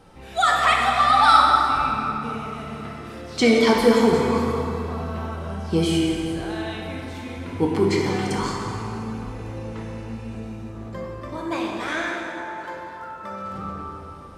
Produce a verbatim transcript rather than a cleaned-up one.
我才是嬷嬷。至于他最后如何，也许我不知道比较好。